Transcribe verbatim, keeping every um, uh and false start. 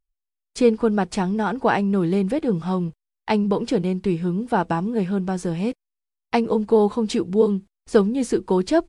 Trên khuôn mặt trắng nõn của anh nổi lên vết ửng hồng, anh bỗng trở nên tùy hứng và bám người hơn bao giờ hết. Anh ôm cô không chịu buông, giống như sự cố chấp